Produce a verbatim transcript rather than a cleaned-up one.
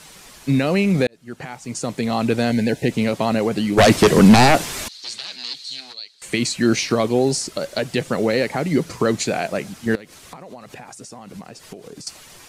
knowing that you're passing something on to them and they're picking up on it whether you like it or not, does that make you like face your struggles a, a different way? Like, how do you approach that? Like, you're like, I don't want to pass this on to my boys.